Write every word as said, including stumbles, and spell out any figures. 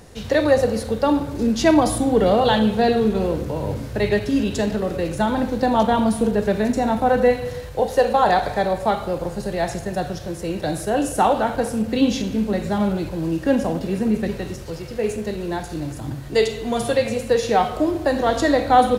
Trebuie să discutăm în ce măsură, la nivelul uh, pregătirii centrelor de examen, putem avea măsuri de prevenție în afară de observarea pe care o fac uh, profesorii asistenți atunci când se intră în săli, sau dacă sunt prinși în timpul examenului comunicând sau utilizând diferite dispozitive, ei sunt eliminați din examen. Deci, măsuri există și acum pentru acele cazuri